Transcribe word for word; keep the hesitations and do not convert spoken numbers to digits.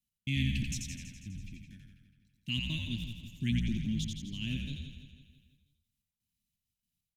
and in the future. Thoughtbot was bringing you the most reliable,